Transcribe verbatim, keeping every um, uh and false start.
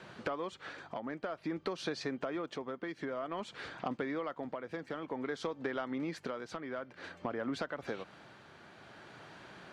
aumenta a ciento sesenta y ocho. P P y Ciudadanos han pedido la comparecencia en el Congreso de la ministra de Sanidad, María Luisa Carcedo.